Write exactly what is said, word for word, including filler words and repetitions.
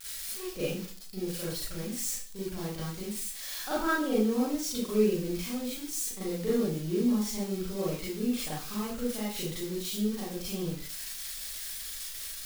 Sleeping, in the first place, replied Dantes, upon the enormous degree of intelligence and ability you must have employed to reach the high perfection to which you have attained.